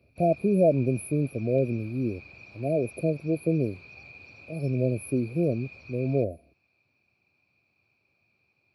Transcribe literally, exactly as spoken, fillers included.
Pappy hadn't been seen for more than a year, and that was comfortable for me. I didn't want to see him no more.